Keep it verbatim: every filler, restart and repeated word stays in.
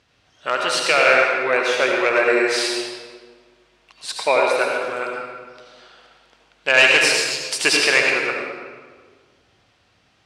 And I'll just go where show you where that is. Just close that for a minute. Now you can disconnect it.